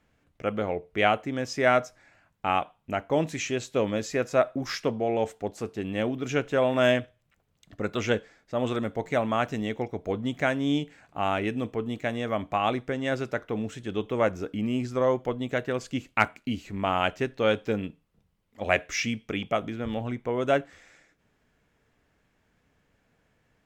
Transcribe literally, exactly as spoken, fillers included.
Prebehol piaty mesiac a na konci šiesteho mesiaca už to bolo v podstate neudržateľné, pretože samozrejme pokiaľ máte niekoľko podnikaní a jedno podnikanie vám páli peniaze, tak to musíte dotovať z iných zdrojov podnikateľských, ak ich máte, to je ten lepší prípad, by sme mohli povedať.